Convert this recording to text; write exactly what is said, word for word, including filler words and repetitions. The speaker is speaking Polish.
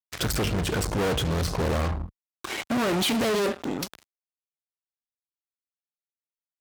Czy chcesz mieć S Q L czy no S Q L a? No, mi się wydaje, że